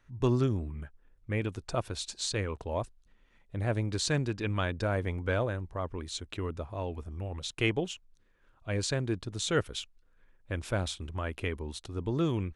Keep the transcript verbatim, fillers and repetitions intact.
balloon made of the toughest sailcloth, and having descended in my diving bell and properly secured the hull with enormous cables, I ascended to the surface and fastened my cables to the balloon,